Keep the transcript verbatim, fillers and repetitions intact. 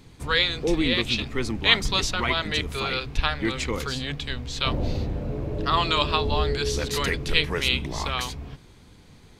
right into the action. And plus, I want to make the time limit for YouTube, so I don't know how long this is going to take me. So